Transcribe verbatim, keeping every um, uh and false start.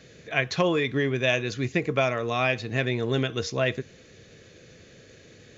I totally agree with that. As we think about our lives and having a limitless life,